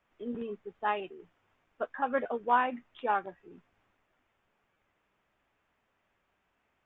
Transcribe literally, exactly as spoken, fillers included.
Indian society, but covered a wide geography.